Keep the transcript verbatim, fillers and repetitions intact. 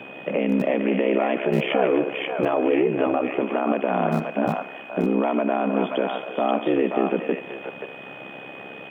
in everyday life and show. Now, we're in the month of Ramadan. Uh, Ramadan has just started. It is a bit